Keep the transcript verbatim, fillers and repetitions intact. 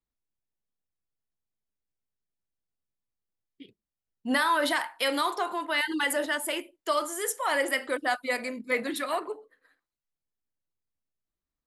Não, eu já, eu não tô acompanhando, mas eu já sei todos os spoilers, né? Porque eu já vi a gameplay do jogo.